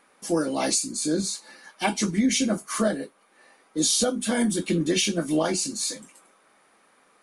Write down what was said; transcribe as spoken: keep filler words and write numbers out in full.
For licenses, attribution of credit is sometimes a condition of licensing.